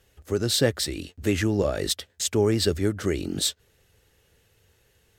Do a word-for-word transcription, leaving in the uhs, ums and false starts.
for the sexy, visualized stories of your dreams.